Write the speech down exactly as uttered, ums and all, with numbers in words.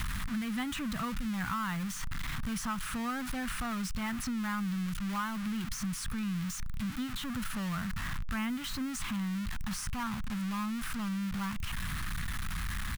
When they ventured to open their eyes, they saw four of their foes dancing round them with wild leaps and screams, and each of the four brandished in his hand a scalp of long flowing black hair.